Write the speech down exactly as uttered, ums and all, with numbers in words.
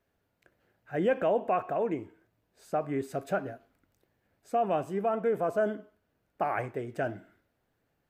係一九八九年十月十七日，三藩市灣區發生大地震。